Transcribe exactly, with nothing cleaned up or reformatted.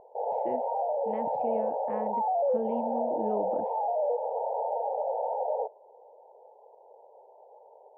Nestle and Halimo Lobos.